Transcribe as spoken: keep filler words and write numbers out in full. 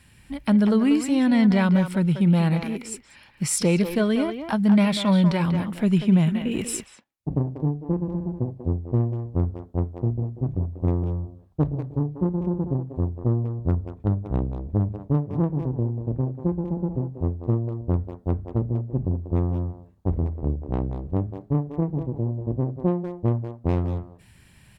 and the Louisiana Endowment for the Humanities, the state affiliate of the National Endowment for the Humanities.